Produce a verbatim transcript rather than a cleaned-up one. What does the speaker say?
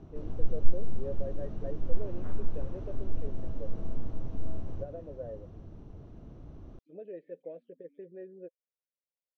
Train से कर लो या बाय नाइट फ्लाइट कर लो, इसको जाने का तुम ट्रेन से कर लो, ज़्यादा मज़ा आएगा। समझ रहे हो, इससे कॉस्ट इफेक्टिवनेस